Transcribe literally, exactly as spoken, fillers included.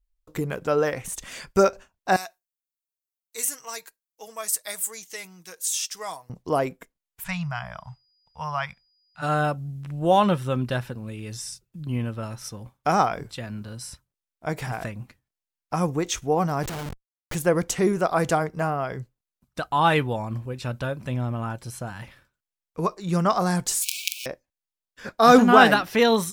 looking at the list, but uh, isn't like almost everything that's strong like female or like? Uh, one of them definitely is universal. Oh, genders. Okay. I think. Oh, which one? I don't. Because there are two that I don't know. The I one, which I don't think I'm allowed to say. What? You're not allowed to say it? Oh, no, that feels